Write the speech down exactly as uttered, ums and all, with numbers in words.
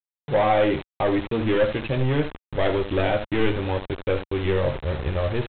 why are we still here after ten years? Why was last year the most successful year of, uh, in our history?